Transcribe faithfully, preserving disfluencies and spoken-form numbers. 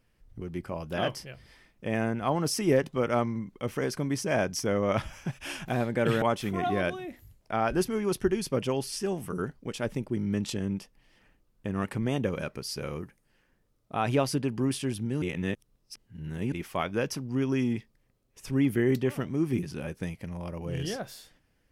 It would be called that. Oh, yeah. And I want to see it, but I'm afraid it's going to be sad, so uh, I haven't got around to watching it yet. Uh, this movie was produced by Joel Silver, which I think we mentioned in our Commando episode. Uh, he also did Brewster's Million. ninety-five. That's really three very different movies, I think, in a lot of ways. Yes.